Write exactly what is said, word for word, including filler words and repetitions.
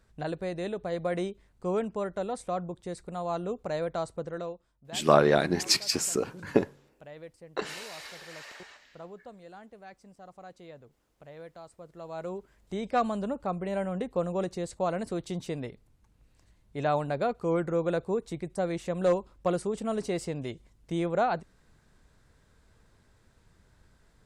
నలభై ఐదు ఏళ్లు పైబడి కోవిన్ పోర్టల్లో స్లాట్ బుక్ చేసుకున్న వాళ్ళు ప్రైవేట్ ఆసుపత్రిలో ప్రైవేట్ సెంటర్లు ఆసుపత్రులకు ప్రభుత్వం ఎలాంటి వ్యాక్సిన్ సరఫరా చేయదు. ప్రైవేట్ ఆసుపత్రుల వారు టీకా మందును కంపెనీల నుండి కొనుగోలు చేసుకోవాలని సూచించింది. ఇలా ఉండగా కోవిడ్ రోగులకు చికిత్స విషయంలో పలు సూచనలు చేసింది. తీవ్ర